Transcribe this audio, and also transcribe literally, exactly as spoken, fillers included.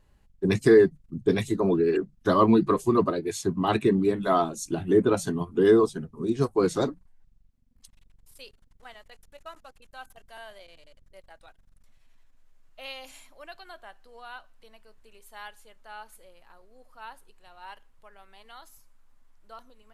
Tenés que, tenés que como que trabajar muy profundo para que se marquen bien las, las letras en los dedos, en los nudillos, ¿puede ser? Sí, bueno, te explico un poquito acerca de, de tatuar. Eh, uno cuando tatúa tiene que utilizar ciertas eh, agujas y clavar por lo menos dos milímetros